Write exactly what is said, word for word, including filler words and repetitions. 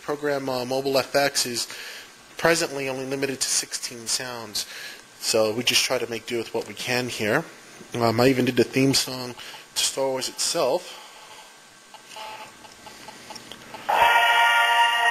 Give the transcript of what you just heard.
program uh, Mobile F X is presently only limited to sixteen sounds, so we just try to make do with what we can here. Um, I even did the theme song to Star Wars itself.